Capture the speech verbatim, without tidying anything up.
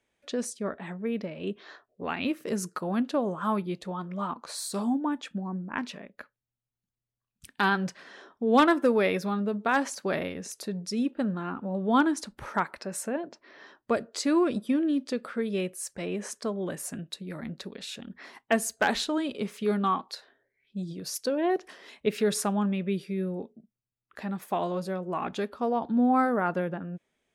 just your everyday life is going to allow you to unlock so much more magic. And one of the ways, one of the best ways to deepen that, well, one is to practice it, but two, you need to create space to listen to your intuition, especially if you're not used to it. If you're someone maybe who kind of follows their logic a lot more rather than